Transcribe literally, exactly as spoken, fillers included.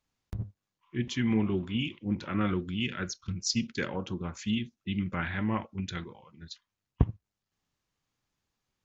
Etymologie und Analogie als Prinzip der Orthographie blieben bei Hammer untergeordnet.